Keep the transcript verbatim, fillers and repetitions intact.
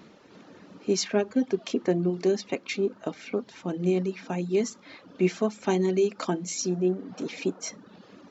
He struggled to keep the noodles factory afloat for nearly five years before finally conceding defeat